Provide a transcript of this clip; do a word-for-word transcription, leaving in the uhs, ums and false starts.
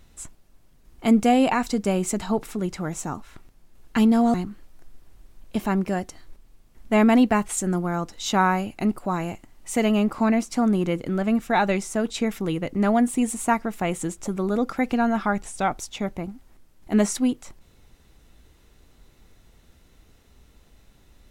And day after day said hopefully to herself, I know I'm, if I'm good. There are many Beths in the world, shy and quiet, sitting in corners till needed and living for others so cheerfully that no one sees the sacrifices till the little cricket on the hearth stops chirping, and the sweet,